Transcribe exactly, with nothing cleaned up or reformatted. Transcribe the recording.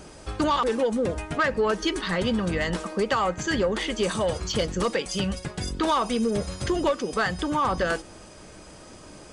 冬奥会落幕，外国金牌运动员回到自由世界后谴责北京。冬奥闭幕，中国主办冬奥的